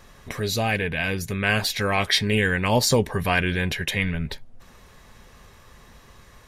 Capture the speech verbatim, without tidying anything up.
presided as the master auctioneer and also provided entertainment.